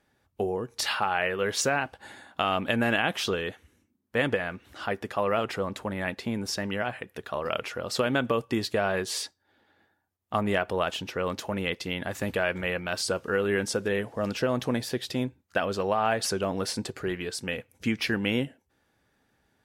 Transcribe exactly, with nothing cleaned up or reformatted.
or Tyler Sapp. Um, and then actually, Bam Bam hiked the Colorado Trail in twenty nineteen, the same year I hiked the Colorado Trail. So I met both these guys on the Appalachian Trail in twenty eighteen. I think I may have messed up earlier and said they were on the trail in twenty sixteen. That was a lie, so don't listen to previous me. Future me,